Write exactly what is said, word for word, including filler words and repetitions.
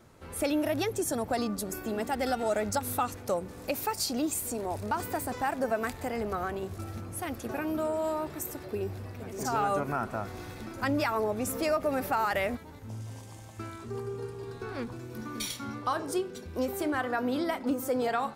Se gli ingredienti sono quelli giusti, metà del lavoro è già fatto. È facilissimo, basta sapere dove mettere le mani. Senti, prendo questo qui. Ciao. Buona giornata. Andiamo, vi spiego come fare. Mm. Oggi, insieme a Reva mille, vi insegnerò